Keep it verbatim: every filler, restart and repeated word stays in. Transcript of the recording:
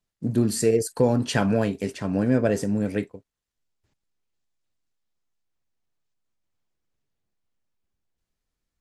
Dulces con chamoy. El chamoy me parece muy rico.